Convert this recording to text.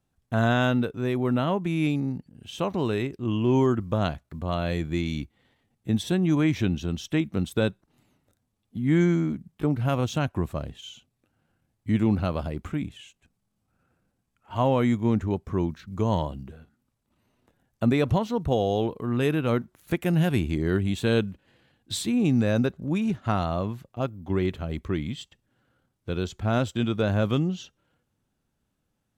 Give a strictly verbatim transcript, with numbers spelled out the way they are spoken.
And they were now being subtly lured back by the insinuations and statements that you don't have a sacrifice, you don't have a high priest. How are you going to approach God? And the Apostle Paul laid it out thick and heavy here. He said, seeing then that we have a great high priest that has passed into the heavens,